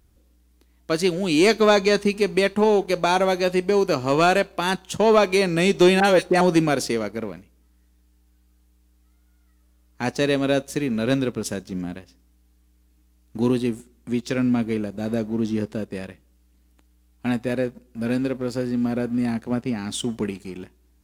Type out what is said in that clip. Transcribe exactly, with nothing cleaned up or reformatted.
પછી હું એક વાગ્યાથી કે બેઠો કે બાર વાગ્યાથી બેવું તો હવારે પાંચ છ વાગે નહીં ધોઈને આવે ત્યાં સુધી મારે સેવા કરવાની. આચાર્ય મહારાજ શ્રી નરેન્દ્ર પ્રસાદજી મહારાજ ગુરુજી વિચરણમાં ગયેલા, દાદા ગુરુજી હતા ત્યારે, અને ત્યારે નરેન્દ્ર પ્રસાદજી મહારાજની આંખમાંથી આંસુ પડી ગયેલા.